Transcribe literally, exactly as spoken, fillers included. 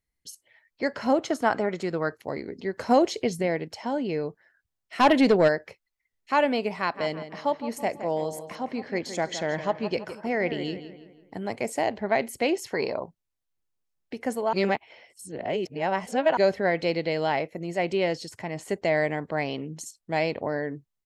Your coach is not there to do the work for you. Your coach is there to tell you how to do the work, how to make it happen, happen help, help you set goals, goals, help you create structure, help you get clarity. And like I said, provide space for you. Because a lot of you might go through our day-to-day life and these ideas just kind of sit there in our brains, right? Or